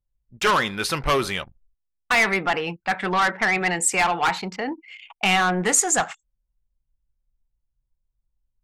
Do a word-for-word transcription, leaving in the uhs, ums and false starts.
during the symposium. Hi, everybody. Doctor Laura Perryman in Seattle, Washington, and this is a